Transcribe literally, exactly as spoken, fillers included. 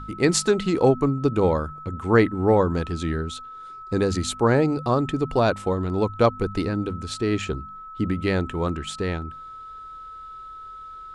The instant he opened the door, a great roar met his ears, and as he sprang onto the platform and looked up at the end of the station, he began to understand.